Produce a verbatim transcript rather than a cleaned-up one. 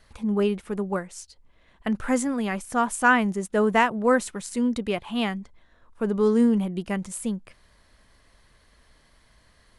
and waited for the worst. And presently I saw signs as though that worst were soon to be at hand, for the balloon had begun to sink.